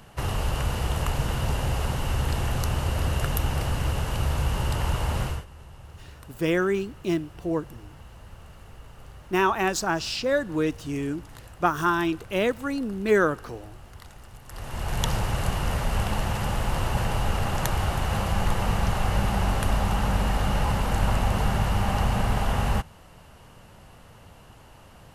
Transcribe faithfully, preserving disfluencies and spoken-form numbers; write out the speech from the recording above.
Very important. Now, as I shared with you, behind every miracle